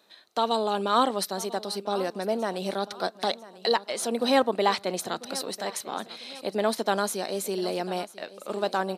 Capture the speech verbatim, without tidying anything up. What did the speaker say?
tavallaan mä arvostan sitä tosi paljon, että me mennään niihin ratka- tai se on niin kuin helpompi lähteä niistä ratkaisuista, eikö vaan? Että me nostetaan asia esille ja me ruvetaan niin